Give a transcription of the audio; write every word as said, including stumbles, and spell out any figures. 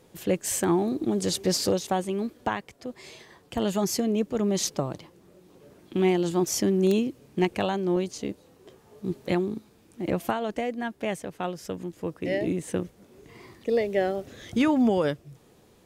Reflexão, onde as pessoas fazem um pacto que elas vão se unir por uma história. Elas vão se unir naquela noite. É um, eu falo até na peça, eu falo sobre um pouco é? isso. Que legal. E o humor?